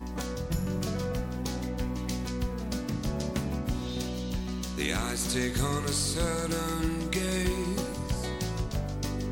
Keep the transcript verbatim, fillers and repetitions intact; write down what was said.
The eyes take on a certain gaze,